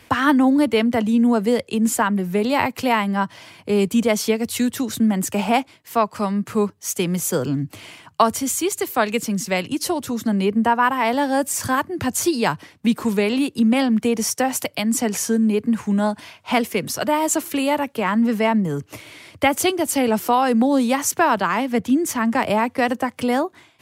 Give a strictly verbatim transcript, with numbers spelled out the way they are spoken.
bare nogle af dem, der lige nu er ved at indsamle vælgererklæringer. De der cirka tyve tusind, man skal have for at komme på stemmesedlen. Og til sidste folketingsvalg i to tusind og nitten, der var der allerede tretten partier, vi kunne vælge imellem. Det er det største antal siden nitten halvfems, og der er altså flere, der gerne vil være med. Der er ting, der taler for og imod. Jeg spørger dig, hvad dine tanker er. Gør det dig glad?